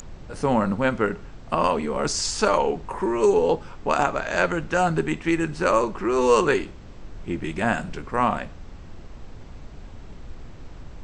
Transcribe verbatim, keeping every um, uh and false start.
Thorne whimpered. "Oh, you are so cruel! What have I ever done to be treated so cruelly?" He began to cry.